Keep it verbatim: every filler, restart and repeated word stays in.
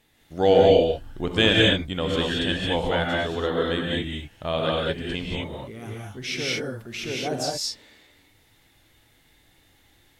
role within, you know, say your ten, twelve matches or whatever it may be, uh, that can get the team going. Yeah, for sure, for sure. That's